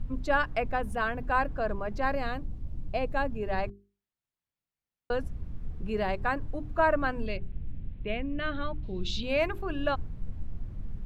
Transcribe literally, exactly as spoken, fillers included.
आमच्या एका जाणकार कर्मचाऱ्यान एका गिरायकाक गिरायकान उपकार मानले तेन्ना हांव खोशयेन फुल्लों.